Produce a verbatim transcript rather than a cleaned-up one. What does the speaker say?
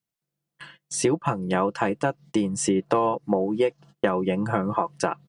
小朋友睇得電視多冇益又影響學習